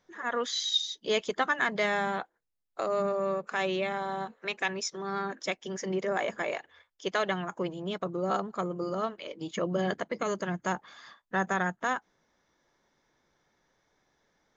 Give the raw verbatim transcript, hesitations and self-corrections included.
Harus ya kita kan ada, eee, kayak mekanisme checking sendirilah ya, kayak kita udah ngelakuin ini apa belum, kalau belum, ya dicoba. Tapi kalau ternyata rata-rata